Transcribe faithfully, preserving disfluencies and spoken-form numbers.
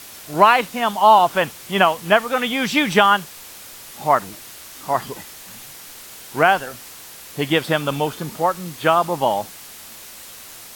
write him off and, you know, never going to use you, John. Hardly. Hardly. Rather, he gives him the most important job of all.